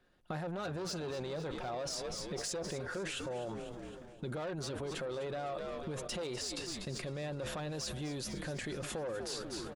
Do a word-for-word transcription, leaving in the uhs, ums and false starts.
I have not visited any other palace, excepting Hirschholm, the gardens of which are laid out with taste and command the finest views the country affords.